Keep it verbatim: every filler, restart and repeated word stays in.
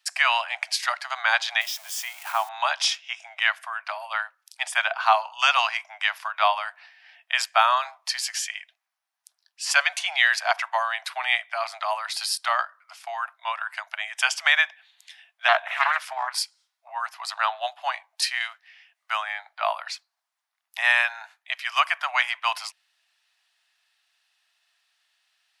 skill and constructive imagination to see how much he can give for a dollar instead of how little he can give for a dollar is bound to succeed. seventeen years after borrowing twenty-eight thousand dollars to start the Ford Motor Company, it's estimated that Henry Ford's worth was around one point two billion dollars. And if you look at the way he built his